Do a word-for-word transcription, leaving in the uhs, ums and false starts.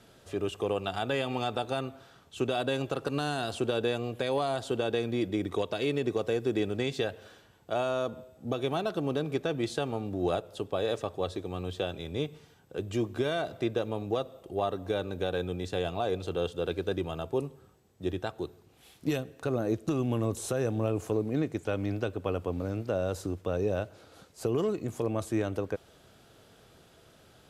virus corona. Ada yang mengatakan sudah ada yang terkena, sudah ada yang tewas, sudah ada yang di, di, di kota ini, di kota itu, di Indonesia. Uh, bagaimana kemudian kita bisa membuat supaya evakuasi kemanusiaan ini juga tidak membuat warga negara Indonesia yang lain, saudara-saudara kita dimanapun, jadi takut? Ya, karena itu menurut saya melalui forum ini kita minta kepada pemerintah supaya seluruh informasi yang terkait